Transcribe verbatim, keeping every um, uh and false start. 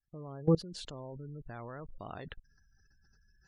The line was installed and the power applied.